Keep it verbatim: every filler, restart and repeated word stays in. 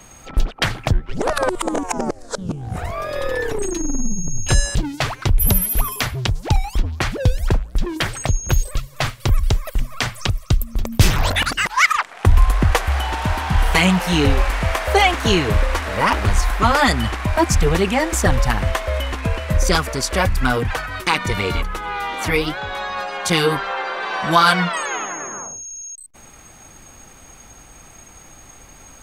Thank you. Thank you. That was fun. Let's do it again sometime. Self-destruct mode activated. Three, two, one.